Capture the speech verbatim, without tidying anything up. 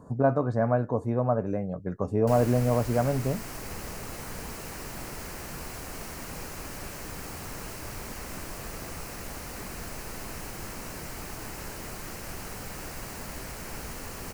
un plato que se llama el cocido madrileño, que el cocido madrileño básicamente,